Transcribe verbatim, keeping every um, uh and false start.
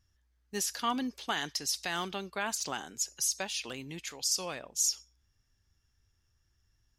This common plant is found on grasslands, especially neutral soils.